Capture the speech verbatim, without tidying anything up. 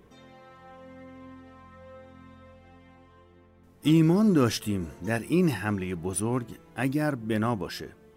ایمان داشتیم در این حمله بزرگ اگر بنا باشه